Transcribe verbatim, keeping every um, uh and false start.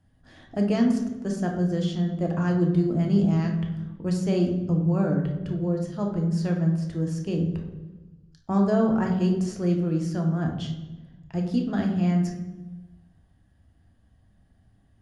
Against the supposition that I would do any act or say a word towards helping servants to escape. Although I hate slavery so much, I keep my hands